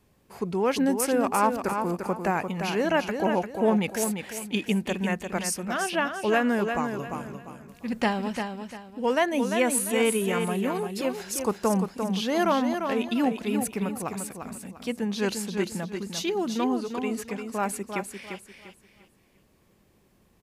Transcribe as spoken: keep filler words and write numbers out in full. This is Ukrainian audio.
Художницею, авторкою «Кота Інжира», такого комікс і інтернет-персонажа Оленою Павловою. Вітаю вас. У Олени є серія малюнків з котом Інжиром і українськими класиками. Кіт Інжир сидить на плечі одного з українських класиків.